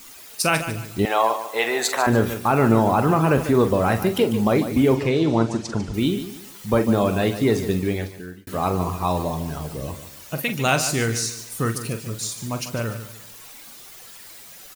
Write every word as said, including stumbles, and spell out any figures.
Exactly. You know, it is kind of, I don't know. I don't know how to feel about it. I think it might be okay once it's complete. But no, Nike has been doing a thirty for I don't know how long now, bro. I think last year's first kit looks much better.